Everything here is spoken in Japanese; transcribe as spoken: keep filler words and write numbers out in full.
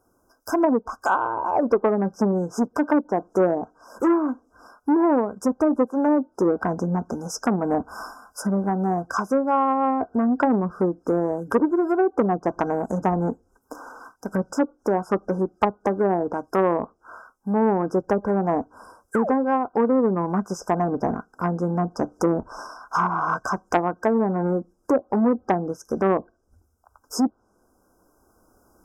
かなり高いところの木に引っかかっちゃって、うわ、もう絶対絶命っていう感じになってね、しかもね、それがね、風が何回も吹いて、ぐるぐるぐるってなっちゃったのよ、枝に。だからちょっとやそっと引っ張ったぐらいだと、もう絶対取れない。枝が折れるのを待つしかないみたいな感じになっちゃって、はぁ、買ったばっかりなのにって思ったんですけど、引っ